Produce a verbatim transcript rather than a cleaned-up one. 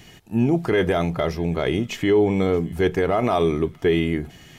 Nu credeam că ajung aici, fiu un veteran al luptei